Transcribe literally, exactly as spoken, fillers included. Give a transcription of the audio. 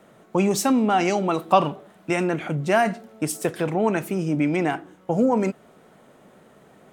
ويسمى يوم القر لأن الحجاج يستقرون فيه بمنى، وهو من